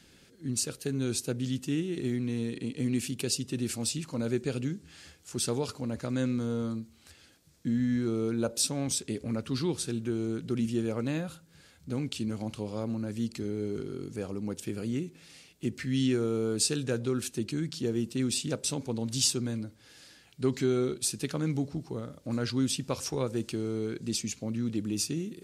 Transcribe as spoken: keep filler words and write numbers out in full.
une certaine stabilité et une, et une efficacité défensive qu'on avait perdue. Il faut savoir qu'on a quand même euh, eu euh, l'absence, et on a toujours celle de, d'Olivier Werner, donc, qui ne rentrera à mon avis que vers le mois de février, et puis euh, celle d'Adolphe Tekeux qui avait été aussi absent pendant dix semaines. Donc euh, c'était quand même beaucoup, quoi. On a joué aussi parfois avec euh, des suspendus ou des blessés.